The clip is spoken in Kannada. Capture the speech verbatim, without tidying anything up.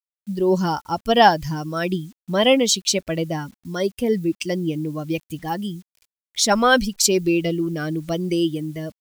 ದ್ರೋಹ ಅಪರಾಧ ಮಾಡಿ ಮರಣಶಿಕ್ಷೆ ಪಡೆದ ಮೈಕೆಲ್ ವಿಟ್ಲನ್ ಎನ್ನುವ ವ್ಯಕ್ತಿಗಾಗಿ ಕ್ಷಮಾಭಿಕ್ಷೆ ಬೇಡಲು ನಾನು ಬಂದೆ ಎಂದ